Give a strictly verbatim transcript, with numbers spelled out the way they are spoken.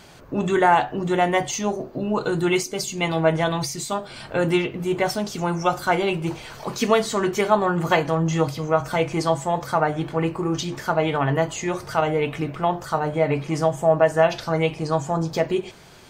ou de la ou de la nature ou euh, de l'espèce humaine, on va dire. Donc ce sont euh, des, des personnes qui vont vouloir travailler avec des qui vont être sur le terrain, dans le vrai, dans le dur, qui vont vouloir travailler avec les enfants, travailler pour l'écologie, travailler dans la nature, travailler avec les plantes, travailler avec les enfants en bas âge, travailler avec les enfants handicapés.